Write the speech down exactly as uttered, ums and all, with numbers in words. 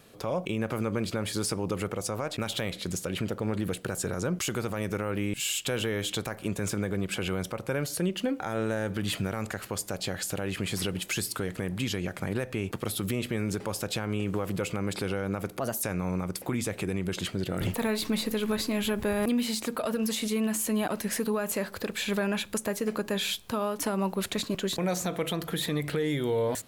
to i na pewno będzie nam się ze sobą dobrze pracować. Na szczęście dostaliśmy taką możliwość pracy razem. Przygotowanie do roli szczerze jeszcze tak intensywnego nie przeżyłem z partnerem scenicznym, ale byliśmy na randkach w postaciach, staraliśmy się zrobić wszystko jak najbliżej, jak najlepiej. Po prostu więź między postaciami była widoczna, myślę, że nawet poza sceną, nawet w kulisach, kiedy nie wyszliśmy z roli. Staraliśmy się też właśnie, żeby nie myśleć tylko o tym, co się dzieje na scenie, o tych sytuacjach, które przeżywają nasze postacie, tylko też to, co mogły wcześniej czuć. U nas na początku się nie kleiło.